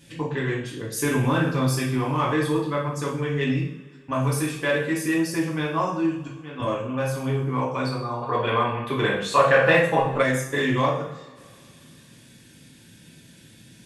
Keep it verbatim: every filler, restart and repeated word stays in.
porque é ser humano, então eu sei que uma vez ou outra vai acontecer algum erro ali, mas você espera que esse erro seja o menor dos, dos menores, não vai ser um erro que vai ocasionar um problema muito grande. Só que até encontrar esse P J,